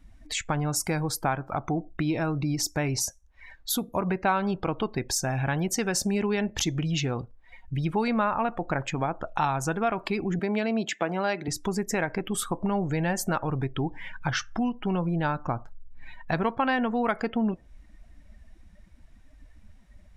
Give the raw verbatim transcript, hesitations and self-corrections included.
španělského startupu P L D Space. Suborbitální prototyp se hranici vesmíru jen přiblížil. Vývoj má ale pokračovat a za dva roky už by měli mít Španělé k dispozici raketu schopnou vynést na orbitu až půltunový náklad. Evropané novou raketu